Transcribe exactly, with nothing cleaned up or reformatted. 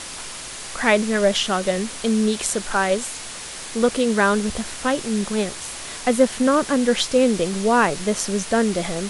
cried Vereshchagin in meek surprise, looking round with a frightened glance, as if not understanding why this was done to him.